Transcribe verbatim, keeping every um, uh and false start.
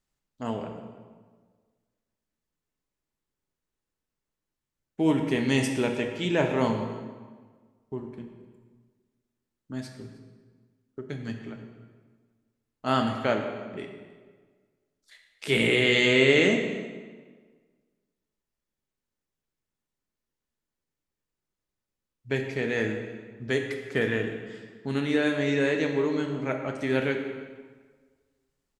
Ah, bueno. Pulque, mezcla, tequila, ron. Pulque, mezcla. Creo que es mezcla. Ah, mezcal. Eh, ¿Qué? Becquerel. Becquerel. Una unidad de medida aérea en volumen, ra- actividad. re-